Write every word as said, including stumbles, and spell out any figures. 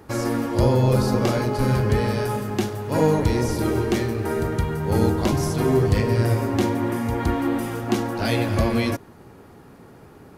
Große weite Meer, wo gehst du hin, wo kommst du her? Dein Horizont.